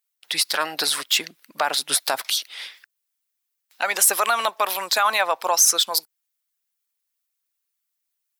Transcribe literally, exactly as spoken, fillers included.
и странно да звучи, бар за доставки. Ами да се върнем на първоначалния въпрос, всъщност.